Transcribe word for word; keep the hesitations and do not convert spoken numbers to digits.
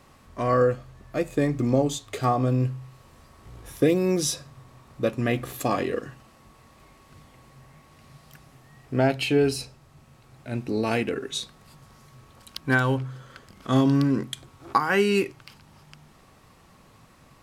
are, I think, the most common things that make fire. Matches and lighters. Now, um, I